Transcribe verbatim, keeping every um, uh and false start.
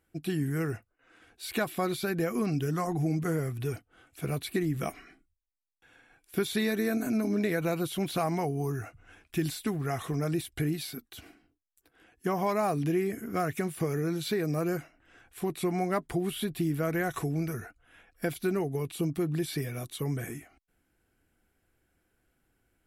intervjuer skaffade sig det underlag hon behövde för att skriva. För serien nominerades hon samma år till Stora journalistpriset. Jag har aldrig, varken förr eller senare, fått så många positiva reaktioner efter något som publicerats om mig.